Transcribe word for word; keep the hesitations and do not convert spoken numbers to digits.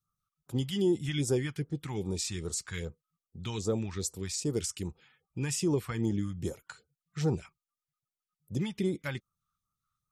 Княгиня Елизавета Петровна Северская до замужества с Северским носила фамилию Берг, жена. Дмитрий Александрович